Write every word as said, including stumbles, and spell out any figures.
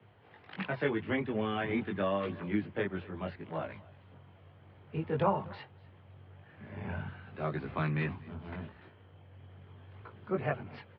I say we drink the wine, eat the dogs, and use the papers for musket wadding. Eat the dogs? Yeah, a dog is a fine meal. Uh-huh. Good heavens.